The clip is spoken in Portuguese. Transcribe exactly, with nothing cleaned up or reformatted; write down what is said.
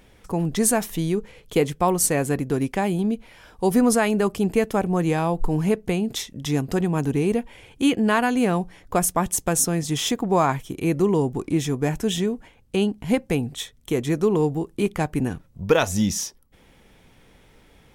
Com Desafio, que é de Paulo César e Dori Caymmi, ouvimos ainda o Quinteto Armorial com Repente, de Antônio Madureira, e Nara Leão, com as participações de Chico Buarque, Edu Lobo e Gilberto Gil, em Repente, que é de Edu Lobo e Capinã. Brasis.